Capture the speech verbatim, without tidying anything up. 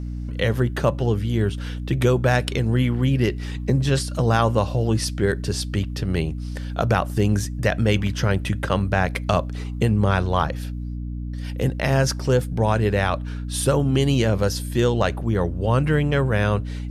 every couple of years to go back and reread it and just allow the Holy Spirit to speak to me about things that may be trying to come back up in my life. And as Cliff brought it out, so many of us feel like we are wandering around